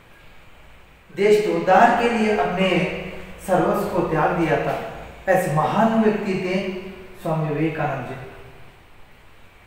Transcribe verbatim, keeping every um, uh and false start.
देश के उद्धार के लिए अपने सर्वस्व को त्याग दिया था। ऐसे महान व्यक्ति थे स्वामी विवेकानंद जी।